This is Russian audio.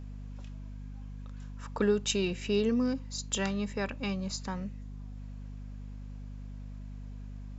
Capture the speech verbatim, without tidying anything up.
включи фильмы с дженнифер энистон